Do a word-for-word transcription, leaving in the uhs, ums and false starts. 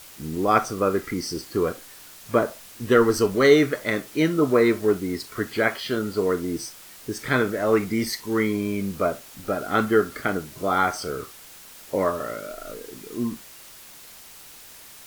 lots of other pieces to it. But there was a wave, and in the wave were these projections or these this kind of L E D screen, but but under kind of glass or or uh,